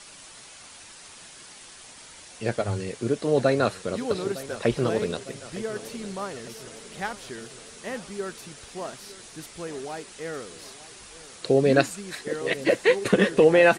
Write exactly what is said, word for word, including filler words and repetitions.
だからね、ウルトも大ナーフ食らったし、大変なことになってる。ビーアーティー マイナス、capture and ビーアーティー plus display white arrows。透明な透明な